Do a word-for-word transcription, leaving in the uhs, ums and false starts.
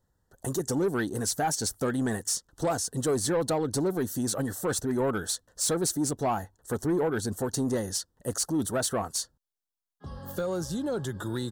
and get delivery in as fast as thirty minutes. Plus, enjoy zero dollars delivery fees on your first three orders. Service fees apply for three orders in fourteen days. Excludes restaurants. Fellas, you know Degree